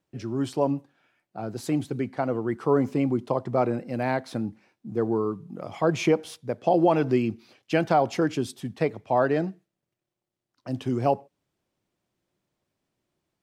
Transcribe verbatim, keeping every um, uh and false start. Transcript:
Jerusalem. Uh, this seems to be kind of a recurring theme we've talked about in, in Acts, and there were hardships that Paul wanted the Gentile churches to take a part in and to help